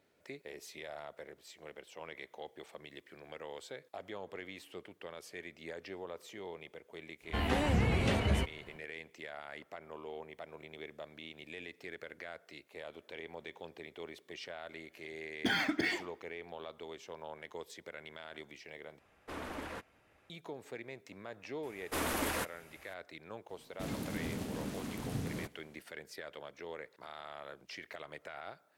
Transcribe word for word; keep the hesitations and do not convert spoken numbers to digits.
eh, sia per singole persone che coppie o famiglie più numerose. Abbiamo previsto tutta una serie di agevolazioni per quelli che inerenti ai pannoloni, pannolini per i bambini, le lettiere per gatti, che adotteremo dei contenitori speciali che sbloccheremo laddove sono negozi per animali o vicine grandi. I conferimenti maggiori ai tempi che saranno indicati non costeranno tre euro ogni conferimento indifferenziato maggiore, ma circa la metà.